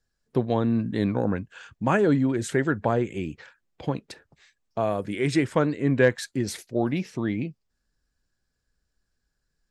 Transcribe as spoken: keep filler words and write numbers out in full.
the one in Norman. My O U is favored by a point. Uh, the A J Fun Index is forty-three.